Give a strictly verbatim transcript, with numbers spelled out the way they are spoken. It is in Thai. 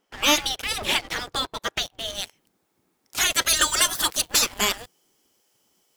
แม่นี้ก็ยังเห็นทำตัวปกติดีใครจะไปรู้แล้วว่าเขาคิดแบบนั้น